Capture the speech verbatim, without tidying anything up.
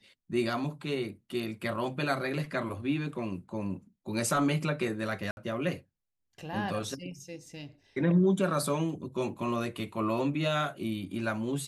Digamos que, que el que rompe la regla es Carlos Vive con, con, con esa mezcla que, de la que ya te hablé. Claro, Entonces, sí, sí, sí. tienes mucha razón con, con lo de que Colombia y, y la música